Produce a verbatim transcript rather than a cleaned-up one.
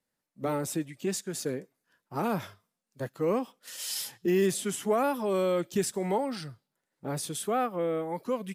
Ben, c'est du qu'est-ce que c'est? Ah, d'accord. Et ce soir, euh, qu'est-ce qu'on mange? Ah, ce soir, euh, encore du